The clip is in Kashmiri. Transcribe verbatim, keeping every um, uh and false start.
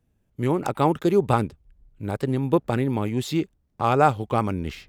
میون اکاونٹ کٔرِو بنٛد نتہٕ نِمہٕ بہٕ پنٕنۍ مایوسی اعلی حکامن نِش۔